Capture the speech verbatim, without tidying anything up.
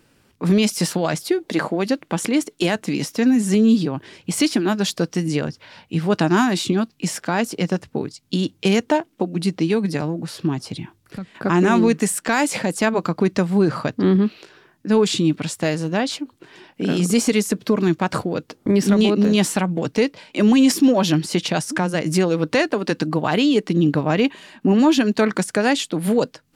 вместе с властью приходят последствия и ответственность за нее. И с этим надо что-то делать. И вот она начнет искать этот путь. И это побудит ее к диалогу с матерью. Как, как она именно? Будет искать хотя бы какой-то выход. Угу. Это очень непростая задача. Да. И здесь рецептурный подход не сработает. Не, не сработает. И мы не сможем сейчас сказать, делай вот это, вот это говори, это не говори. Мы можем только сказать, что вот,